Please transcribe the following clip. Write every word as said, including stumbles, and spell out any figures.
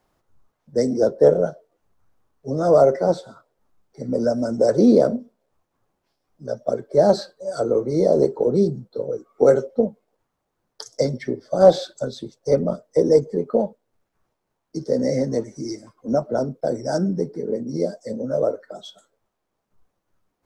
de Inglaterra una barcaza que me la mandarían, la parqueás a la orilla de Corinto, el puerto, enchufás al sistema eléctrico y tenés energía. Una planta grande que venía en una barcaza.